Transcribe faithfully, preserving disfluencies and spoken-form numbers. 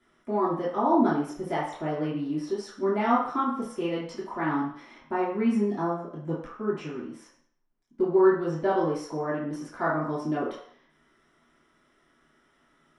formed that all monies possessed by Lady Eustace were now confiscated to the crown by reason of the perjuries. The word was doubly scored in Missus Carbuncle's note.